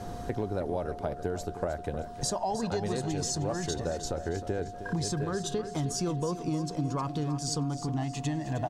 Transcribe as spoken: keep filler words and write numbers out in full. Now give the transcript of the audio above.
Take a look at that water pipe. There's the crack in it. So all we did I mean, was we submerged it. That sucker. It did. We it submerged did. it and sealed both ends and dropped it into some liquid nitrogen. And about